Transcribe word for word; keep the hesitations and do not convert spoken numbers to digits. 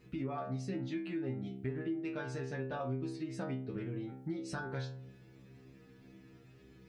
P はにせんじゅうきゅうねんにベルリンで開催された ウェブスリー サミットベルリンに参加し